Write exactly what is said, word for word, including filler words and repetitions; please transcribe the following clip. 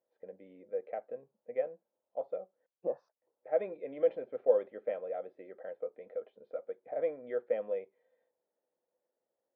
is going to be the captain again, also. Yes. Having, and you mentioned this before with your family, obviously your parents both being coaches and stuff, but having your family